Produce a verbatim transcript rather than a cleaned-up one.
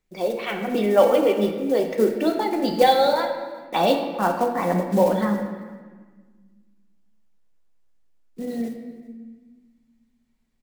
Thấy thằng nó bị lỗi bởi vì cái người thử trước á, nó bị dơ á. Đấy, hỏi không phải là bực bội không? Ừ.